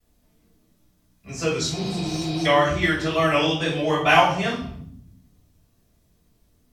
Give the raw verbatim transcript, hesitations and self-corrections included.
And so this morning we are here to learn a little bit more about him.